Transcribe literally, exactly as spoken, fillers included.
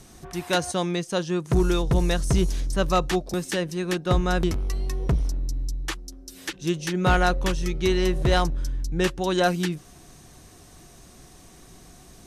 Application, mais ça je vous le remercie. Ça va beaucoup me servir dans ma vie. J'ai du mal à conjuguer les verbes, mais pour y arriver